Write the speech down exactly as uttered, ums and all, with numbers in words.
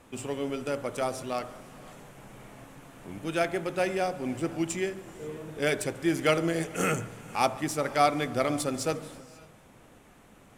दूसरों को मिलता है पचास लाख। उनको जाके बताइए, आप उनसे पूछिए। छत्तीसगढ़ में आपकी सरकार ने एक धर्म संसद